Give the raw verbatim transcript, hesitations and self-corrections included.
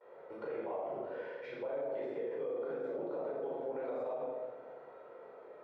trei patru. Și după aia o chestie, când se aud că te pot pune la sală,